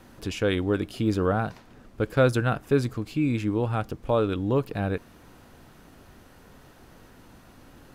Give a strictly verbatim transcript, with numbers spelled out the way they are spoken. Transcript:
to show you where the keys are at. Because they're not physical keys, you will have to probably look at it